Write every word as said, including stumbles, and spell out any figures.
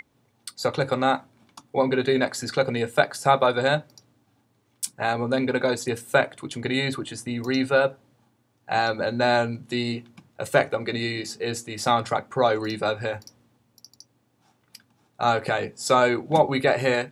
So I'll click on that. What I'm going to do next is click on the Effects tab over here. Um, I'm then going to go to the effect which I'm going to use, which is the reverb. Um, and then the effect that I'm going to use is the Soundtrack Pro reverb here. Okay, so what we get here